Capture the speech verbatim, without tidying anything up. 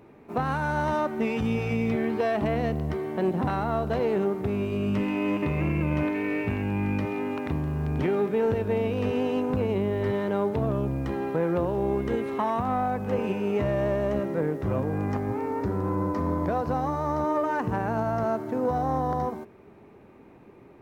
About the years ahead and how they'll be, you'll be living in a world where roses hardly ever grow. 'Cause all I have to offer